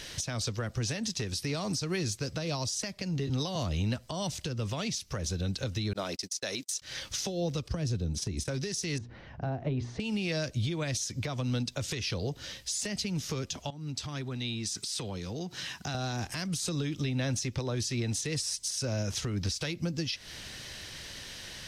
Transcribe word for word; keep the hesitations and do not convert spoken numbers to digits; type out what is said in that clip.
House of Representatives, the answer is that they are second in line after the Vice President of the United States for the presidency. So this is uh, a senior U S government official setting foot on Taiwanese soil. Uh, absolutely, Nancy Pelosi insists uh, through the statement that she